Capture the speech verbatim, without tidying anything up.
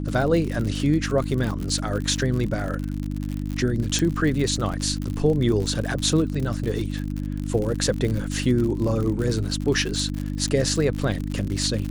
The valley and the huge Rocky Mountains are extremely barren. During the two previous nights, the poor mules had absolutely nothing to eat, for excepting a few low resinous bushes, scarcely a plant can be seen.